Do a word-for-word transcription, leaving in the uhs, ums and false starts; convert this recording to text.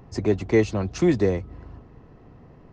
Civic Education on Tuesday